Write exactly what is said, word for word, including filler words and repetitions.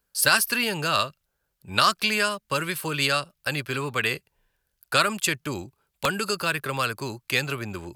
శాస్త్రీయంగా నాక్లియా పర్విఫోలియా అని పిలువబడే కరమ్ చెట్టు పండుగ కార్యక్రమాలకు కేంద్ర బిందువు.